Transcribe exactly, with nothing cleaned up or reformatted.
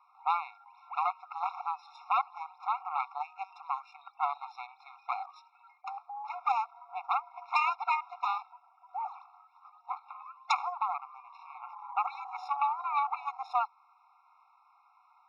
A. Electrical has sparked and permanently into motion on the same two flaps. Too bad, we hope you tried it out today. Hold on a minute here. Are we in the salon or are we in the sun?